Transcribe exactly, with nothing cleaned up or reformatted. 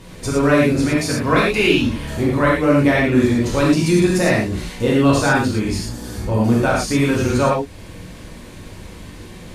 To the Ravens makes a great D and great run game, losing twenty-two to ten in Los Angeles. Well, with that Steelers result,